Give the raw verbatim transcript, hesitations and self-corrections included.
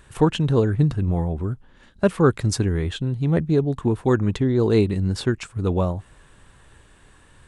Fortune-teller hinted, moreover, that for a consideration he might be able to afford material aid in the search for the well.